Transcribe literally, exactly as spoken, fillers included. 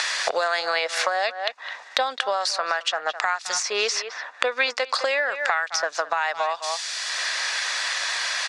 Willingly afflict. Don't dwell so much on the prophecies, but read the clearer parts of the Bible.